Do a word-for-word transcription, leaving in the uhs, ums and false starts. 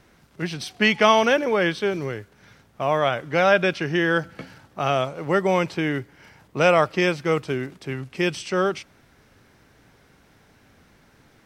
We should speak on anyway, shouldn't we? All right. Glad that you're here. Uh, we're going to let our kids go to, to kids' church.